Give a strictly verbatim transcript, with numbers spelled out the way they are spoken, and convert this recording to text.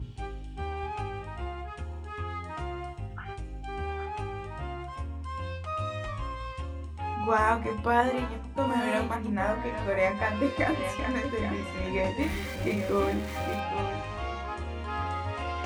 Wow, qué padre. Yo nunca me hubiera imaginado que Corea cante canciones de Luis Miguel. Qué cool, qué cool.